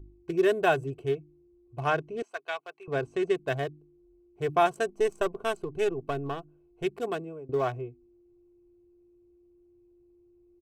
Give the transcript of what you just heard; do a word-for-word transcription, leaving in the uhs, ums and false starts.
तीरंदाज़ी खे भारतीय सक़ाफ़ती वरिसे जे तहत हिफ़ाज़त जे सभ खां सुठे रूपनि मां हिकु मञियो वेंदो आहे।